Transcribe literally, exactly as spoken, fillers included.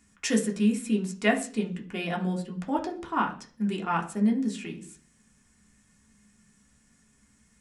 Tricity seems destined to play a most important part in the arts and industries.